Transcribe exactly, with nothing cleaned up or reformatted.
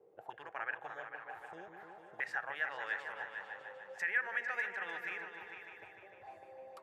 un futuro para ver cómo Fu desarrolla todo esto, ¿no? Sería el momento de introducir